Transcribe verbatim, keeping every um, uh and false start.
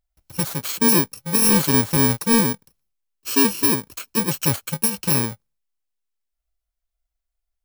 As the smoke rising from the pot, she hoped it was just tobacco.